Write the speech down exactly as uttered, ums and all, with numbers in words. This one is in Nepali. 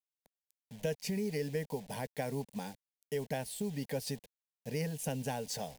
दक्षिणी रेलवेको भागका रूपमा एउटा सुविकसित रेल सञ्जाल छ।